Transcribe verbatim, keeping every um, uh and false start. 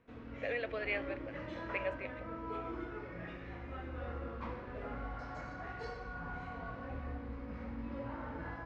También lo podrías ver cuando tengas tiempo.